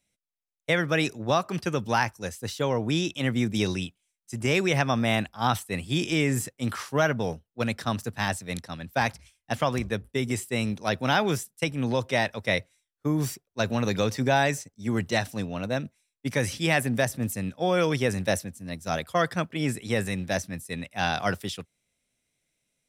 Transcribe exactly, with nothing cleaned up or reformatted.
Hey everybody, welcome to The Blacklist, the show where we interview the elite. Today we have my man, Austin. He is incredible when it comes to passive income. In fact, that's probably the biggest thing. Like when I was taking a look at, okay, who's like one of the go-to guys, you were definitely one of them because he has investments in oil, he has investments in exotic car companies, he has investments in uh, artificial